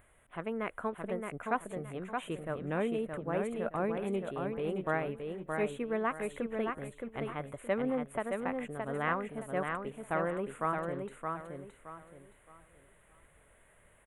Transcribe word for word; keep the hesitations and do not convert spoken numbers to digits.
Having that confidence and trust in him, she felt no need to waste her own energy in being brave, so she relaxed completely and had the feminine satisfaction of allowing herself to be thoroughly frightened.